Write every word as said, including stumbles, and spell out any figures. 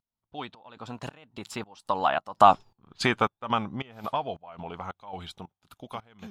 puitu, oliko se nyt Reddit-sivustolla. Ja tota... Siitä tämän miehen avovaimo oli vähän kauhistunut, että kuka hemmetti